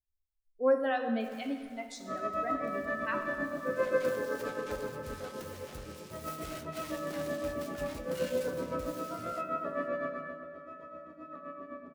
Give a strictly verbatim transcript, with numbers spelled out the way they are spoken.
or that I would make any connection that would render you unhappy.